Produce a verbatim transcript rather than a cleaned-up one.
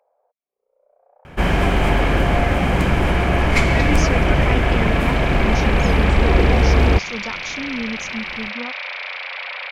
Highly certified aircraft engine capabilities. Production units include what?